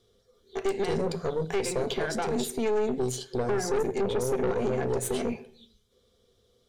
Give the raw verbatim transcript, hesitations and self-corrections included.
And, and I didn't care about his feelings, or I wasn't interested in what he had to say.